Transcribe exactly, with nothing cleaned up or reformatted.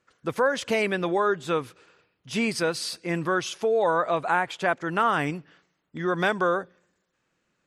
The first came in the words of Jesus in verse four of Acts chapter nine. You remember